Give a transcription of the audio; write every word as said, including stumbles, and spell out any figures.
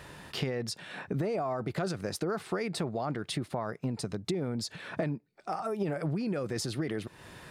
kids, they are, because of this, they're afraid to wander too far into the dunes. And, uh, you know, we know this as readers.